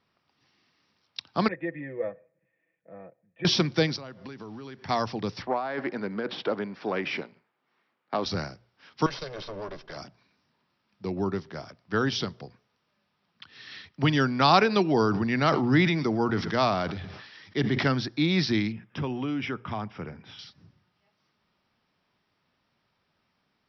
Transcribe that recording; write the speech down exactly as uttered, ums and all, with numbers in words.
I'm going to give you uh, uh, just some things that I believe are really powerful to thrive in the midst of inflation. How's that? First thing is the Word of God. The Word of God. Very simple. When you're not in the Word, when you're not reading the Word of God, it becomes easy to lose your confidence.